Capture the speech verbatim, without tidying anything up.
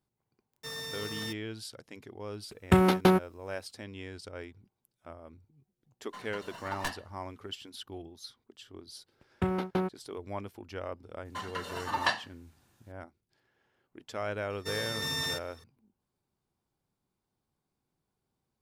thirty years, I think it was, and in uh, the last ten years, I um, took care of the grounds at Holland Christian Schools, which was just a wonderful job that I enjoyed very much, and yeah, retired out of there, and uh,